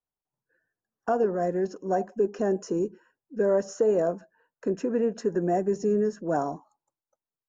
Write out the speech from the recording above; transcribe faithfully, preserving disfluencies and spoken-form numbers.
Other writers, like Vikenty Veresayev, contributed to the magazine as well.